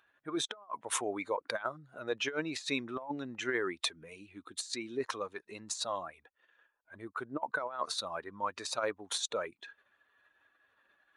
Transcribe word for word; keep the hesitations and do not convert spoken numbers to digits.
It was dark before we got down, and the journey seemed long and dreary to me, who could see little of it inside, and who could not go outside in my disabled state.